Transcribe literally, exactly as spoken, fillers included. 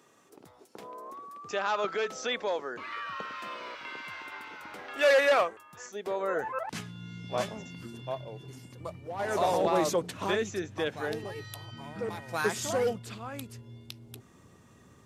to have a good sleepover. Yo, yo, yo. Sleepover. What? Uh-oh. Why are the oh, hallways wow. so tight? This is different. They're, they're so tight.